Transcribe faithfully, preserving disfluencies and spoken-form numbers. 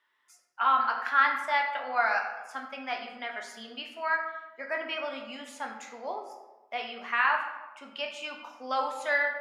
um, a concept or a, something that you've never seen before, you're going to be able to use some tools that you have to get you closer